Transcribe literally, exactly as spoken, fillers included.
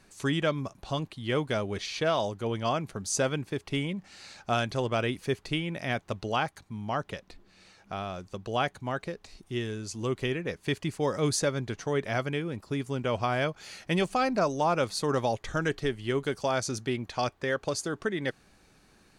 Freedom Punk Yoga with Shell going on from seven fifteen uh, until about eight fifteen at the Black Market. Uh, the Black Market is located at fifty-four oh seven Detroit Avenue in Cleveland, Ohio. And you'll find a lot of sort of alternative yoga classes being taught there. Plus, they're pretty